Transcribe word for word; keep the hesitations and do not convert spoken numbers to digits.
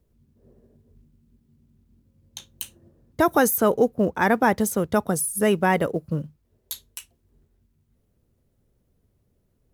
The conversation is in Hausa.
Takwas sau uku a raba ta sau takwas zai ba da uku.